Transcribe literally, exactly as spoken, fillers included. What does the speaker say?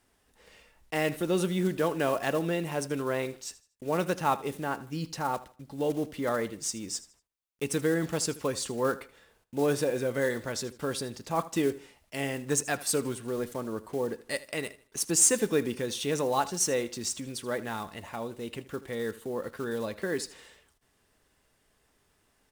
And for those of you who don't know, Edelman has been ranked one of the top, if not the top, global P R agencies. It's a very impressive place to work. Melissa is a very impressive person to talk to, and this episode was really fun to record, and specifically because she has a lot to say to students right now and how they can prepare for a career like hers.